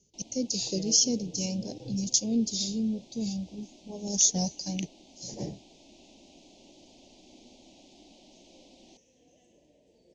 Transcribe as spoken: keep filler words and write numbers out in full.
Itegeko rishya rigenga imicungire y'umutungo w'abashakanye